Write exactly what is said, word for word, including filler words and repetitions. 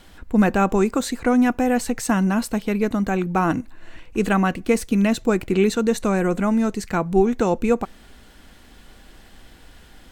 που μετά από είκοσι χρόνια πέρασε ξανά στα χέρια των Ταλιμπάν. Οι δραματικές σκηνές που εκτιλήσονται στο αεροδρόμιο της Καμπούλ, το οποίο